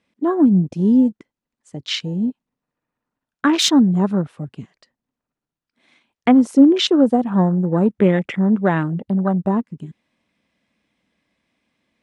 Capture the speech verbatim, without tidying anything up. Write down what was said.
"No, indeed," said she. "I shall never forget." And as soon as she was at home, the White Bear turned round and went back again.